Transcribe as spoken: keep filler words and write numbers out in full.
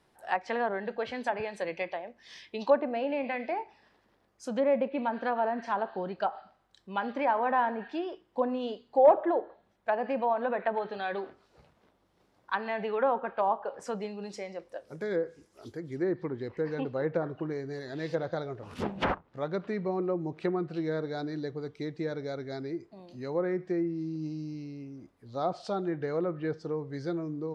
యాక్చువల్గా రెండు క్వశ్చన్స్ అడిగాను సార్ ఎట్ ఏ టైం. ఇంకోటి మెయిన్ ఏంటంటే సుధీర్ రెడ్డికి మంత్రి అవ్వాలని చాలా కోరిక. మంత్రి అవ్వడానికి కొన్ని కోట్లు ప్రగతి భవన్లో పెట్టబోతున్నాడు అన్నది కూడా ఒక టాక్. సో దీని గురించి ఏం చెప్తారు? అంటే అంటే ఇదే ఇప్పుడు చెప్పేది అంటే బయట అనుకునే అనేక రకాలుగా ఉంటుంది. ప్రగతి భవన్లో ముఖ్యమంత్రి గారు కానీ లేకపోతే కేటీఆర్ గారు కానీ ఎవరైతే ఈ రాష్ట్రాన్ని డెవలప్ చేస్తారో, విజన్ ఉందో,